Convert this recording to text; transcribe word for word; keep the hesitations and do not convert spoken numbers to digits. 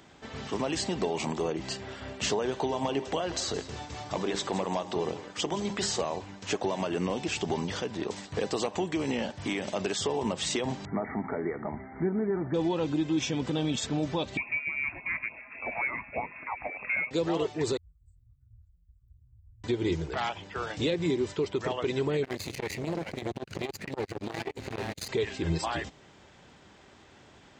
Журналист не должен говорить: человеку ломали пальцы обрезком арматуры, чтобы он не писал. Человеку ломали ноги, чтобы он не ходил. Это запугивание и адресовано всем нашим коллегам. Вернули разговор о грядущем экономическом упадке. Разговоры о за... временно. Я верю в то, что предпринимаемые сейчас меры приведут к резкому оживлению экономической активности.